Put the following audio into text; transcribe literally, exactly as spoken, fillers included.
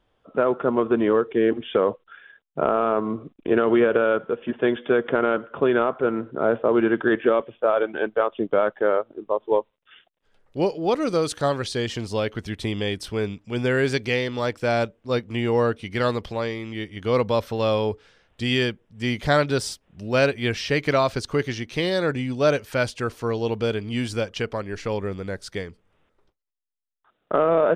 the outcome of the New York game. So, um, you know, we had a, a few things to kind of clean up, and I thought we did a great job with that and, and bouncing back uh, in Buffalo. What What are those conversations like with your teammates when, when there is a game like that, like New York? You get on the plane, you, you go to Buffalo. Do you do you kind of just let it, you shake it off as quick as you can, or do you let it fester for a little bit and use that chip on your shoulder in the next game? Uh, I